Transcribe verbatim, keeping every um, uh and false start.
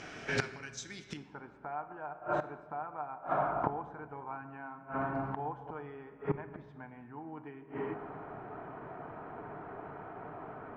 da pored svih tih sredstava posredovanja postoje nepismeni ljudi